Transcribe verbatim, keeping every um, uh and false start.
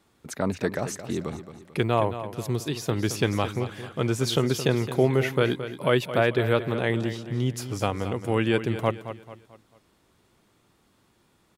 Jetzt gar nicht der Gastgeber. Genau, das muss ich so ein bisschen machen. Und es ist schon ein bisschen komisch, weil euch beide hört man eigentlich nie zusammen, obwohl ihr den Podcast